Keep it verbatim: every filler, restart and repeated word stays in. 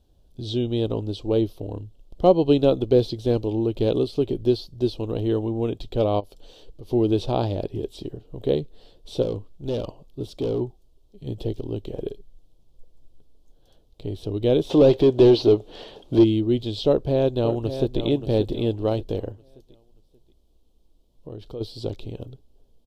zoom in on this waveform. Probably not the best example to look at. Let's look at this this one right here. We want it to cut off before this hi-hat hits here. Okay, so now let's go and take a look at it. Okay, so we got it selected. There's the the region start pad. Now I want to set the end pad to end right there, or as close as I can.